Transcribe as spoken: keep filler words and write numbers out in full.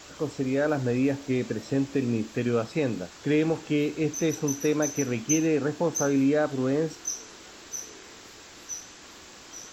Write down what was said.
consideradas las medidas que presente el Ministerio de Hacienda. Creemos que este es un tema que requiere responsabilidad, prudencia